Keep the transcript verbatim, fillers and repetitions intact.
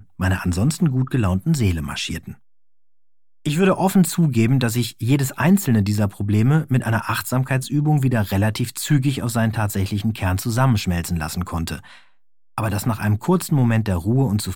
meiner ansonsten gut gelaunten Seele marschierten. Ich würde offen zugeben, dass ich jedes einzelne dieser Probleme mit einer Achtsamkeitsübung wieder relativ zügig aus seinen tatsächlichen Kern zusammenschmelzen lassen konnte, aber dass nach einem kurzen Moment der Ruhe und Zufriedenheit